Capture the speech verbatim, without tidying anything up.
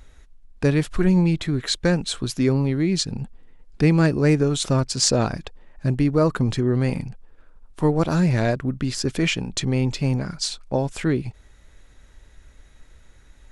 that if putting me to expense was the only reason, they might lay those thoughts aside, and be welcome to remain, for what I had would be sufficient to maintain us, all three.